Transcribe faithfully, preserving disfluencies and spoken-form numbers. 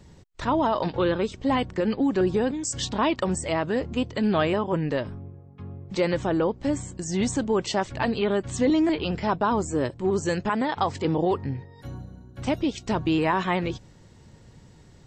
Trauer um Ulrich Pleitgen, Udo Jürgens Streit ums Erbe geht in neue Runde. Jennifer Lopez, süße Botschaft an ihre Zwillinge Inka Bause, Busenpanne auf dem roten Teppich. Tabea Heinig